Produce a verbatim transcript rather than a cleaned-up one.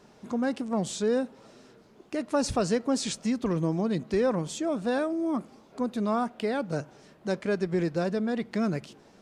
Como é que vão ser? O que é que vai se fazer com esses títulos no mundo inteiro se houver uma continuar a queda da credibilidade americana?